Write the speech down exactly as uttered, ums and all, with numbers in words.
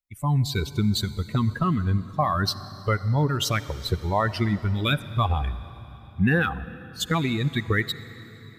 Phone systems have become common in cars, but motorcycles have largely been left behind. Now, Scully integrates